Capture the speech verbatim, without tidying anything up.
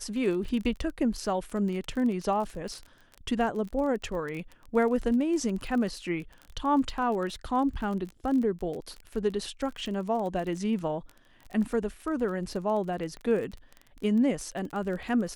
view, he betook himself from the attorney's office to that laboratory where, with amazing chemistry, Tom Towers compounded thunderbolts for the destruction of all that is evil, and for the furtherance of all that is good, in this and other hemispheres.